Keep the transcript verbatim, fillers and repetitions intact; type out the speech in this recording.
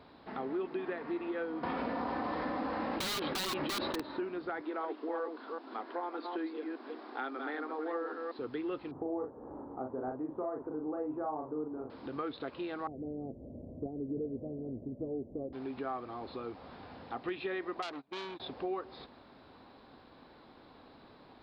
I will do that video just as soon as I get off work. I promise to you, I'm a man of my word, so be looking for it. I said, I do sorry for the delays, y'all. I'm doing the, the most I can right now, trying to get everything under control, starting a new job, and also, I appreciate everybody's support.